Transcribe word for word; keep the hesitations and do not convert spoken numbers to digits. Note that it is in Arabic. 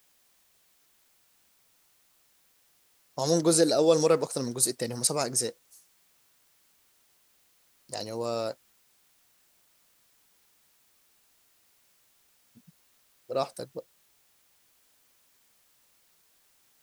عموما الجزء الاول مرعب اكتر من الجزء التاني، هما سبع اجزاء. يعني هو براحتك بقى.